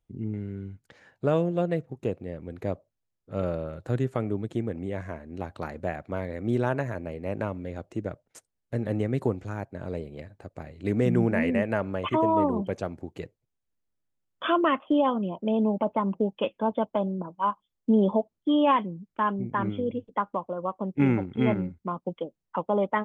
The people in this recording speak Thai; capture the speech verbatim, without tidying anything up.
อืมแล้วแล้วในภูเก็ตเนี่ยเหมือนกับเอ่อเท่าที่ฟังดูเมื่อกี้เหมือนมีอาหารหลากหลายแบบมากเลยมีร้านอาหารไหนแนะนำไหมครับที่แบบอันอันเนี้ยไม่ควรพลาดนะอะไรอย่างเงี้ยถ้าไปหรือเมอืนูไหนมแนะนำไหมที่ถ้าเป็นเมนูประจำภูเก็ตถ้ามาเที่ยวเนี่ยเมนูประจำภูเก็ตก็จะเป็นแบบว่าหมี่ฮกเกี้ยนตามอืมอืมตามชื่อที่ตักบอกเลยว่าคนจีนอืมอืมฮกเกี้ยนมาภูเก็ตเขาก็เลยตั้ง